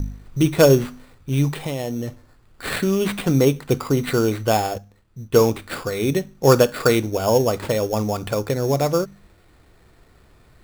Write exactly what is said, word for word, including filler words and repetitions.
because you can choose to make the creatures that don't trade, or that trade well, like say a one one token or whatever,